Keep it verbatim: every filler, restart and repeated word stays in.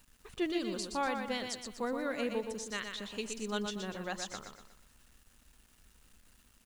Afternoon was far advanced before we were able to snatch a hasty luncheon at a restaurant.